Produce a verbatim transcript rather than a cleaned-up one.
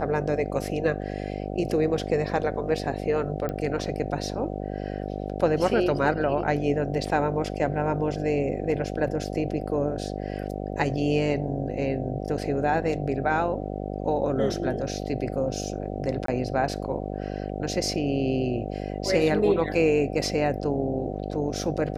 hablando de cocina y tuvimos que dejar la conversación porque no sé qué pasó. Podemos sí, retomarlo sí. allí donde estábamos, que hablábamos de, de los platos típicos allí en, en tu ciudad, en Bilbao, o, o los uh-huh. platos típicos del País Vasco. No sé si, pues si hay alguno que, que sea tu, tu súper